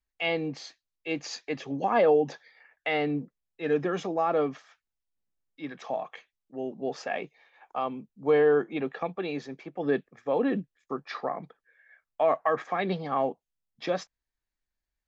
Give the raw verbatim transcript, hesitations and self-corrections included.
and it's it's wild, and you know there's a lot of you know talk we'll we'll say um, where you know companies and people that voted for Trump are are finding out just